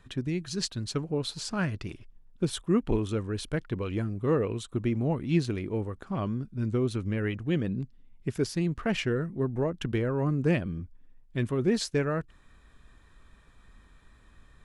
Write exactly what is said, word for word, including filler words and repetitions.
to the existence of all society. The scruples of respectable young girls could be more easily overcome than those of married women if the same pressure were brought to bear on them, and for this there are